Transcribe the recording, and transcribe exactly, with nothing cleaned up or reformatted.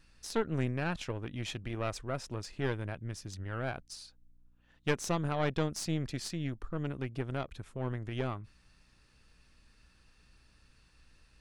Certainly natural that you should be less restless here than at Missus Muret's. Yet somehow I don't seem to see you permanently given up to forming the young.